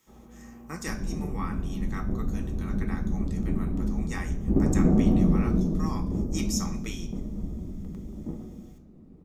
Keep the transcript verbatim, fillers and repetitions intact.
หลังจากที่เมื่อวานนี้นะครับก็คือหนึ่งกรกฎาคมถือเป็นวันประท้วงใหญ่ประจำปีในวาระครบรอบยี่สิบสองปี